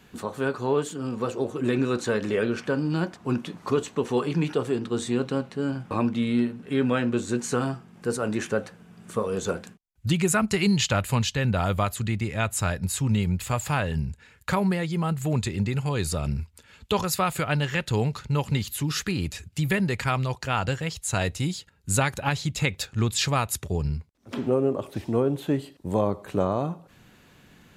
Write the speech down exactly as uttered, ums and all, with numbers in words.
Fachwerkhaus, was auch längere Zeit leer gestanden hat. Und kurz bevor ich mich dafür interessiert hatte, haben die ehemaligen Besitzer das an die Stadt veräußert. Die gesamte Innenstadt von Stendal war zu D D R-Zeiten zunehmend verfallen. Kaum mehr jemand wohnte in den Häusern. Doch es war für eine Rettung noch nicht zu spät. Die Wende kam noch gerade rechtzeitig, sagt Architekt Lutz Schwarzbrunn. neunundachtzig, neunzig war klar,